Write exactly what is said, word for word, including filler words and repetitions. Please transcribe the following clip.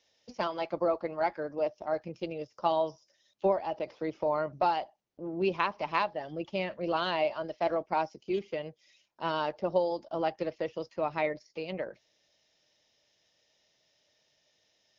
sound like a broken record with our continuous calls for ethics reform, but we have to have them. We can't rely on the federal prosecution uh, to hold elected officials to a higher standard.